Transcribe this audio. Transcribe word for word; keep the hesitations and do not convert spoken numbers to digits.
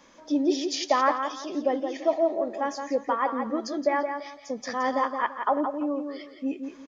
die nichtstaatliche Überlieferung und was für Baden-Württemberg zentrale Audiovisuelle